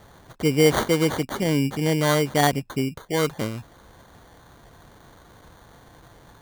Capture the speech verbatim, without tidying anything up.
to this there was a change in Inari's attitude toward her.